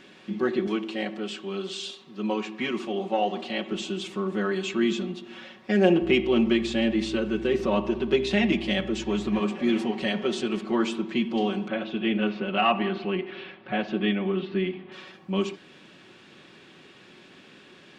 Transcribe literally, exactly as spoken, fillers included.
Bricket Wood campus was the most beautiful of all the campuses for various reasons. And then the people in Big Sandy said that they thought that the Big Sandy campus was the most beautiful campus. And of course, the people in Pasadena said obviously Pasadena was the most